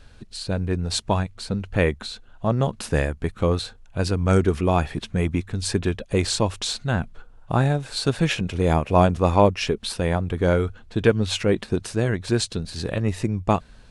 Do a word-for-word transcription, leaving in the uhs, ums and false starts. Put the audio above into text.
and in the spikes and pegs are not there because, as a mode of life, it may be considered a soft snap. I have sufficiently outlined the hardships they undergo to demonstrate that their existence is anything but